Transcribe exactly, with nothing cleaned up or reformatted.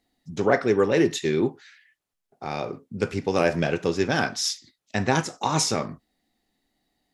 directly related to uh, the people that I've met at those events. And that's awesome.